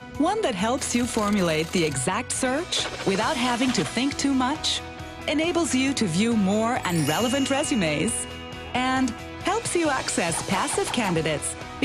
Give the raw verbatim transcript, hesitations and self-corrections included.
One that helps you formulate the exact search without having to think too much, enables you to view more and relevant resumes, and helps you access passive candidates